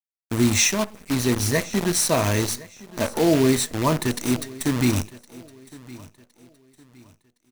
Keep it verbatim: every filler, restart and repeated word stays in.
The shop is exactly the size I always wanted it to be.